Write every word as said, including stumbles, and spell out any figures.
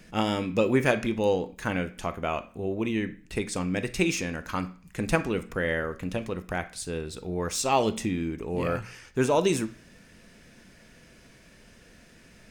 Um, but we've had people kind of talk about, well, what are your takes on meditation or con- contemplative prayer or contemplative practices or solitude or yeah. there's all these